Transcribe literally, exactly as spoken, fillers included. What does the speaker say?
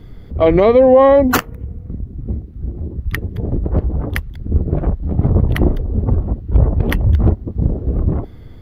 Another one.